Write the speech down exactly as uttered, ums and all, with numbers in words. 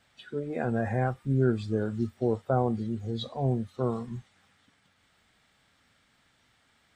three and a half years there before founding his own firm.